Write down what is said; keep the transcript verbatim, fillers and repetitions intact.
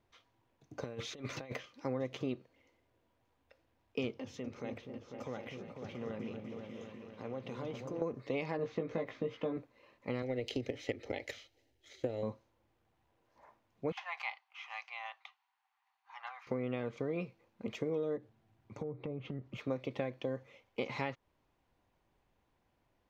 Because simplex, I want to keep it a simplex correction, if you know what I mean. I went to high school, they had a simplex system, and I want to keep it simplex. So, what should I get? Should I get another forty-nine oh three, a True Alert, pole station, smoke detector? It has